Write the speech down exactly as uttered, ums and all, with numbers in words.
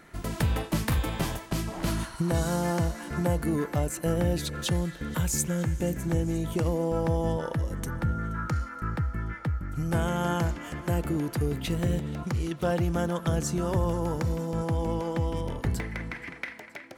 نه نگو از عشق چون اصلا بد نمیاد، نه نگو تو که میبری منو از یاد.